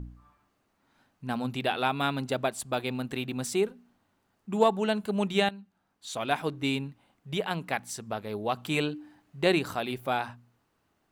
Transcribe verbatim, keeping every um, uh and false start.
Namun tidak lama menjabat sebagai menteri di Mesir, dua bulan kemudian Salahuddin diangkat sebagai wakil dari Khalifah